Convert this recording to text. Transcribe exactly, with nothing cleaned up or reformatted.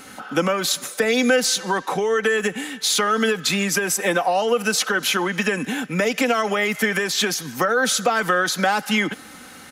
The most famous recorded sermon of Jesus in all of the scripture. We've been making our way through this just verse by verse. Matthew